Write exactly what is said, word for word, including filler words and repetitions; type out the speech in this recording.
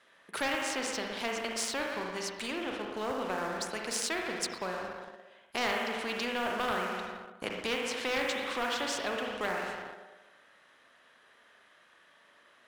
The credit system has encircled this beautiful globe of ours like a serpent's coil, and, if we do not mind, it bids fair to crush us out of breath.